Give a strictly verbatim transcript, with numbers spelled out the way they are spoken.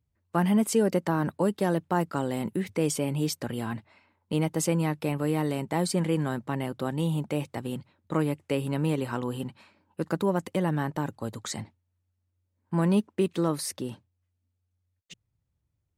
vaan hänet sijoitetaan oikealle paikalleen yhteiseen historiaan, niin että sen jälkeen voi jälleen täysin rinnoin paneutua niihin tehtäviin, projekteihin ja mielihaluihin, jotka tuovat elämään tarkoituksen. Monique Bydlowski.